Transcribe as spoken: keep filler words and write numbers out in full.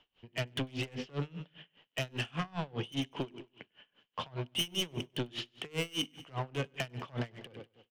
enthusiasm, and how he could continue to stay grounded and connected.